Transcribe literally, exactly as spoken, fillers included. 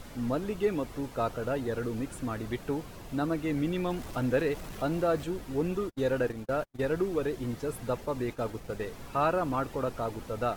ಮಲ್ಲಿಗೆ ಮತ್ತು ಕಾಕಡ ಎರಡು ಮಿಕ್ಸ್ ಮಾಡಿಬಿಟ್ಟು ನಮಗೆ ಮಿನಿಮಮ್ ಅಂದರೆ ಅಂದಾಜು ಒಂದು ಎರಡರಿಂದ ಎರಡೂವರೆ ಇಂಚಸ್ ದಪ್ಪ ಬೇಕಾಗುತ್ತದೆ. ಹಾರ ಮಾಡ್ಕೊಡಕ್ಕಾಗುತ್ತದಾ